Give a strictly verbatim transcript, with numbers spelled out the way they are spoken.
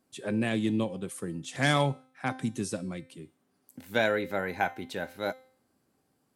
and now you're not at the Fringe. How happy does that make you? Very, very happy, Jeff. Uh,